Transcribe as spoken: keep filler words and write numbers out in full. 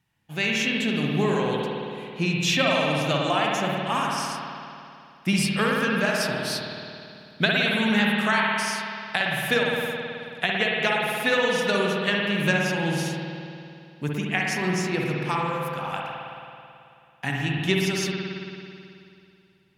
salvation to the world, he chose the likes of us, these earthen vessels, many of whom have cracks and filth, and yet God fills those empty vessels with the excellency of the power of God, and he gives us